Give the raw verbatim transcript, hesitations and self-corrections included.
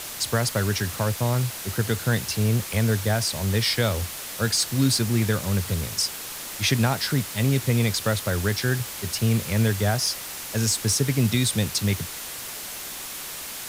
expressed by Richard Carthon, the Cryptocurrent team, and their guests on this show are exclusively their own opinions. You should not treat any opinion expressed by Richard, the team, and their guests as a specific inducement to make a